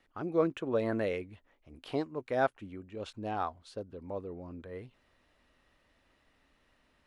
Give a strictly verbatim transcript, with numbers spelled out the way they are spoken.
"I'm going to lay an egg and can't look after you just now," said their mother one day.